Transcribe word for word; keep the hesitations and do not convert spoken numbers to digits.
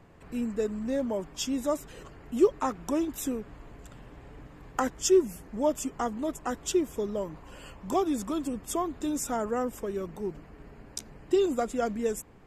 in the name of Jesus. You are going to achieve what you have not achieved for long. God is going to turn things around for your good. Things that you have been